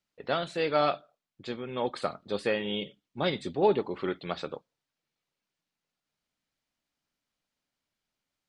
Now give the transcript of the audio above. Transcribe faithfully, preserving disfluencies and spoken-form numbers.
男性が自分の奥さん、女性に毎日暴力を振るってましたと。